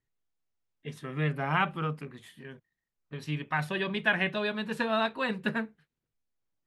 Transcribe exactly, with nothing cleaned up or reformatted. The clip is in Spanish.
Eso es verdad, pero, te- pero si paso yo mi tarjeta, obviamente se va a dar cuenta.